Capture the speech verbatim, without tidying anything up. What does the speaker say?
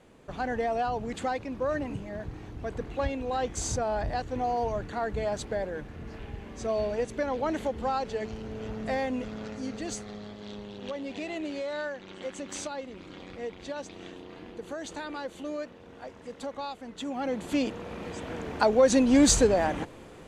one hundred L L, which I can burn in here, but the plane likes uh, ethanol or car gas better. So it's been a wonderful project, and you just, when you get in the air, it's exciting. It just, the first time I flew it, I, it took off in two hundred feet. I wasn't used to that.